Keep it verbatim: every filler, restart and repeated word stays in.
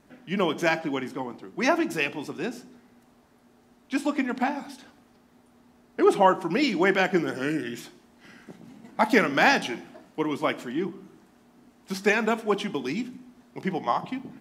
You know exactly what he's going through. We have examples of this. Just look in your past. It was hard for me way back in the eighties. I can't imagine what it was like for you. To stand up for what you believe when people mock you.